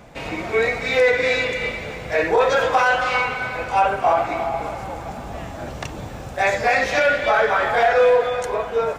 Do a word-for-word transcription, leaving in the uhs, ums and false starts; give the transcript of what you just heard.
including P A P and Workers' Party and other parties. As mentioned by my fellow workers,